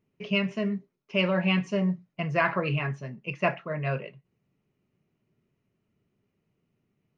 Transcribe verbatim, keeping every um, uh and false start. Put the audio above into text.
Hansen, Taylor Hansen, and Zachary Hansen, except where noted.